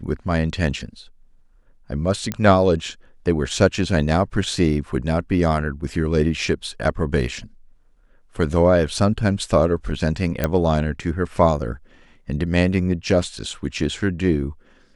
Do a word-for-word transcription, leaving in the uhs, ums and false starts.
with my intentions. I must acknowledge they were such as I now perceive would not be honored with your ladyship's approbation. For though I have sometimes thought of presenting Evelina to her father, and demanding the justice which is her due,